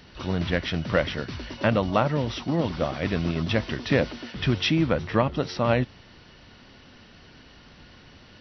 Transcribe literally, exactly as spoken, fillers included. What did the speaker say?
injection pressure and a lateral swirl guide in the injector tip to achieve a droplet size